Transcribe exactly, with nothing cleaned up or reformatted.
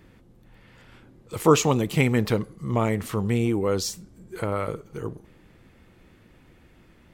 The first one that came into mind for me was uh, there